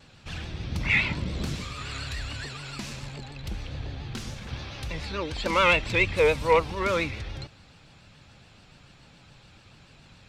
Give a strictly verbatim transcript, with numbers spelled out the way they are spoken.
This little Shimano Tarika I've rode really